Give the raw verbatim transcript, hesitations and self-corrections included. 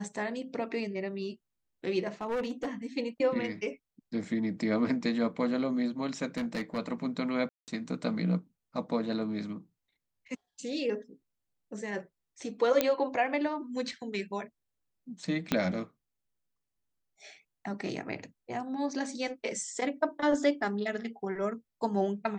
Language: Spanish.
gastar mi propio dinero en mi bebida favorita, Sí, definitivamente. definitivamente yo apoyo lo mismo, el setenta y cuatro punto nueve por ciento también ap- apoya lo mismo. Sí, o sea, si puedo yo comprármelo, mucho mejor. Sí, claro. Ok, a ver, veamos la siguiente. Ser capaz de cambiar de color como un camaleón.